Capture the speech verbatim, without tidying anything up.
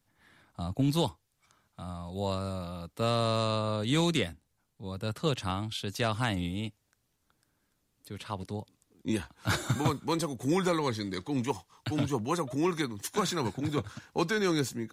啊，工作啊，我的优点，我的特长是教汉语，就差不多。 예. 뭔, 뭔 자꾸 공을 달라고 하시는데요. 공조, 공조. 뭐 자꾸 공을 이렇게 축구하시나 봐요. 공조. 어떤 내용이었습니까?